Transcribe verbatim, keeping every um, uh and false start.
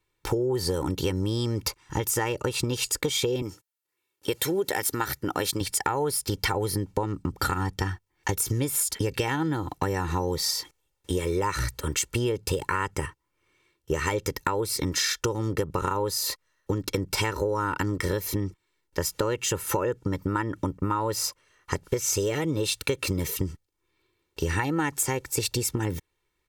Pose und ihr mimt, als sei euch nichts geschehen. Ihr tut, als machten euch nichts aus, die tausend Bombenkrater, als misst ihr gerne euer Haus. Ihr lacht und spielt Theater. Ihr haltet aus in Sturmgebraus und in Terrorangriffen. Das deutsche Volk mit Mann und Maus hat bisher nicht gekniffen. Die Heimat zeigt sich diesmal